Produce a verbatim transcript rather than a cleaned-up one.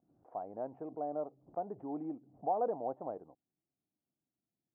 Financial planar തൻ്റെ ജോലിയിൽ വളരെ മോശമായിരുന്നു.